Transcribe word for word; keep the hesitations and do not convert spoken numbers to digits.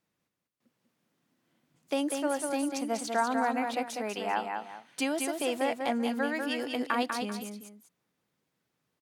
Thanks, Thanks for listening, for listening to the Strong, Strong Runner Chicks Radio. Radio. Do us Do a favor and leave a review in iTunes. iTunes.